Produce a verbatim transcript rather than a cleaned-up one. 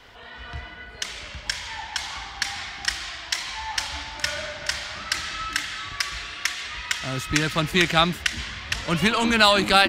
Das Spiel von viel Kampf und viel Ungenauigkeit.